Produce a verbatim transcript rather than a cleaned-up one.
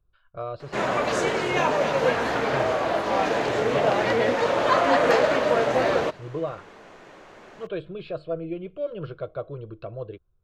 А, со не была. Ну, то есть мы сейчас с вами ее не помним же, как какую-нибудь там Одри